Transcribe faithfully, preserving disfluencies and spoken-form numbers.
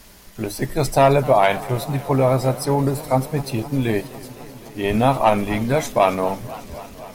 Flüssigkristalle beeinflussen die Polarisation des transmittierten Lichts, je nach anliegender Spannung.